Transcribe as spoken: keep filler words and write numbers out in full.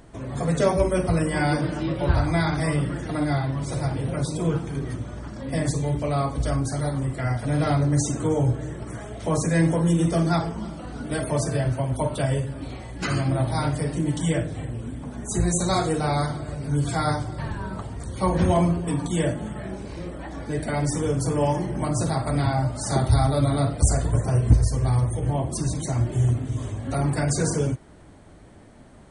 ข้าพเจ้าก็ด้วยภรรยาออกทางหน้าให้พนักงานสถานีประชุมแห่งสปปลาวประจำสหรัฐอเมริกาแคนาดาและเม็กซิโกขอแสดงความยินดีต้อนรับและขอแสดงความขอบใจยังประธานแขกที่มีเกียรติซึ่งในสละเวลามีค่าเข้าร่วมเป็นเกียรติในการเฉลิมฉลองวันสถาปนาสาธารณรัฐประชาธิปไตยประชาชนลาวครบรอบสี่สิบสามปีตามการเชื้อเชิญ